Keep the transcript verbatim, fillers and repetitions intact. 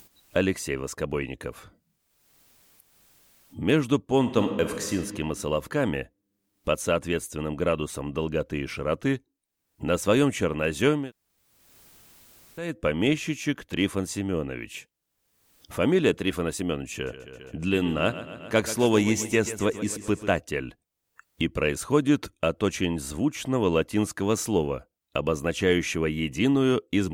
Алексей Воскобойников. Между понтом Эвксинским и Соловками, под соответственным градусом долготы и широты, на своем черноземе стоит помещичек Трифон Семенович. Фамилия Трифона Семеновича длинна, как слово «естествоиспытатель», и происходит от очень звучного латинского слова, обозначающего единую из